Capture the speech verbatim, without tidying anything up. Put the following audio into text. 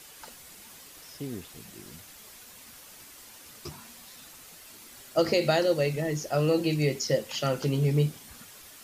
Seriously, dude. Okay, by the way, guys, I'm gonna give you a tip. Sean, can you hear me?